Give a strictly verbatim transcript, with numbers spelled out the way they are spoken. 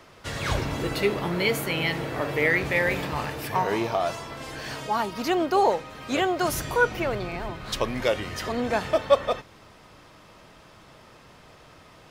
The two on this end are very, very hot. Very hot. 와, 이름도 이름도 스콜피온이에요. 전갈이. 전갈.